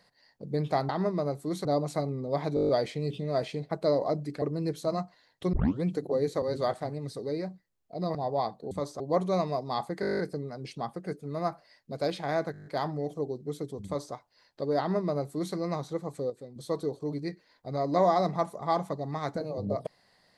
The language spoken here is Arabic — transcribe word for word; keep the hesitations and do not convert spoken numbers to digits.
بنت عن عم، ما انا الفلوس ده مثلا واحد وعشرين اتنين وعشرين، حتى لو قدي كبر مني بسنه، طول ما بنت كويسه وعايزه وعارفه يعني إيه مسؤوليه، انا مع بعض وفسح. وبرضه انا مع مع فكره ان مش مع فكره ان انا ما تعيش حياتك يا عم واخرج واتبسط وتفسح. طب يا عم، ما انا الفلوس اللي انا هصرفها في في انبساطي وخروجي دي، انا الله اعلم هعرف هعرف اجمعها تاني ولا لا.